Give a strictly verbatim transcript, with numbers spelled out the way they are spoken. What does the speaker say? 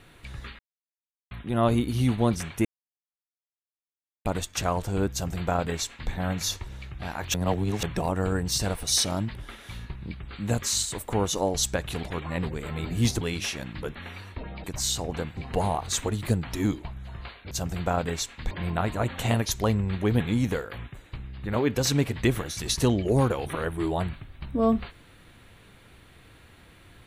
You know, he, he once did about his childhood, something about his parents uh, actually gonna wheel a daughter instead of a son. That's, of course, all speculative anyway. I mean, he's the Asian, but gets told him, boss, what are you gonna do? Something about his... I mean, I, I can't explain women either. You know, it doesn't make a difference. They still lord over everyone. Well...